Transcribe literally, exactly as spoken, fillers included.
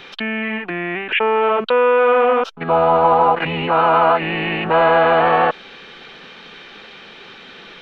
Gloria in